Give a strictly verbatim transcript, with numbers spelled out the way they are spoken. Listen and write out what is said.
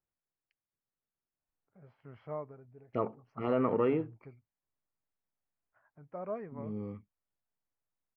بس مش هقدر اديلك انت طب هل بصراحة انا اكتر قريب؟ من كده. انت قريب اهو. مم.